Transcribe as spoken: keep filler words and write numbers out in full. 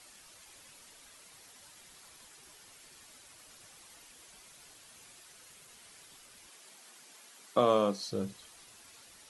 Ah, certo.